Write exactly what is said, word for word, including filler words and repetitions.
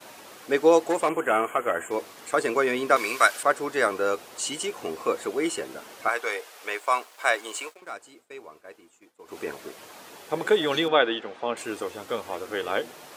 美国国防部长哈格尔说，朝鲜官员应当明白，发出这样的袭击恐吓是危险的。他还对美方派隐形轰炸机飞往该地区作出辩护。他们可以用另外的一种方式走向更好的未来。